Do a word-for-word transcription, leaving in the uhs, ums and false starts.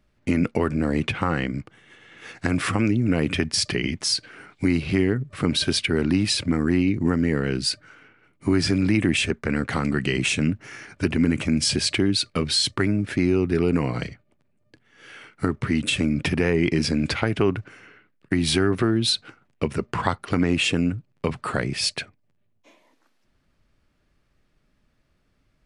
in ordinary time. And from the United States, we hear from Sister Elise Marie Ramirez, who is in leadership in her congregation, the Dominican Sisters of Springfield, Illinois. Her preaching today is entitled, Preservers of the Proclamation of Christ.